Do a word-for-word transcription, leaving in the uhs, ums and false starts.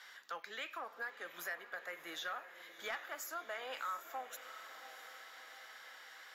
Donc, les contenants que vous avez peut-être déjà. Puis après ça, ben en fonction